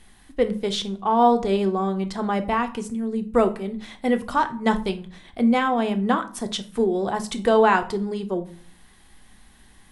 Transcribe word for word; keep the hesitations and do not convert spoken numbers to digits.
I've been fishing all day long until my back is nearly broken and have caught nothing, and now I am not such a fool as to go out and leave a